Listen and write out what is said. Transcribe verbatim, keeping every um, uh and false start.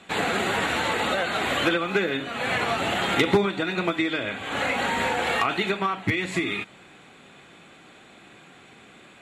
இதுல வந்து எப்பவுமே ஜனங்க மத்தியில அதிகமா பேசி